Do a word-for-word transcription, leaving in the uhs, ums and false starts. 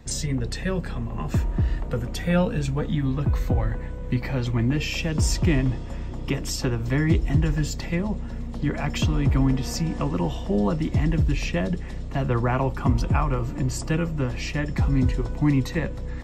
Seeing the tail come off, but the tail is what you look for, because when this shed skin gets to the very end of his tail, you're actually going to see a little hole at the end of the shed that the rattle comes out of, instead of the shed coming to a pointy tip.